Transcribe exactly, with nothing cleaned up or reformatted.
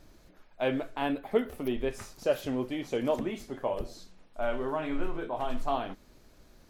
Um, and hopefully this session will do so, not least because uh, we're running a little bit behind time.